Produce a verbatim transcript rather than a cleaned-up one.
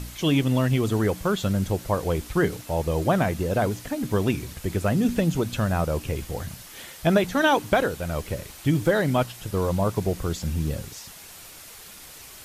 actually even learn he was a real person until partway through, although when I did, I was kind of relieved because I knew things would turn out okay for him. And they turn out better than okay, due very much to the remarkable person he is.